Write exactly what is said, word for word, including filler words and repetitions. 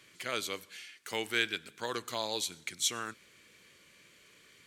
because of COVID and the protocols and concern.